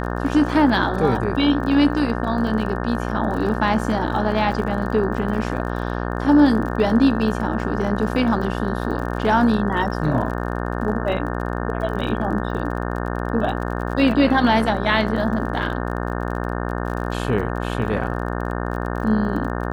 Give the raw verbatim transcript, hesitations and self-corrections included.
就是太难了。对对对，因为因为对方的那个逼抢，我就发现澳大利亚这边的队伍真的是，他们原地逼抢，首先就非常的迅速，只要你一拿球，嗯、不会别人围上去。对，所以对他们来讲压力真的很大。是是这样。嗯，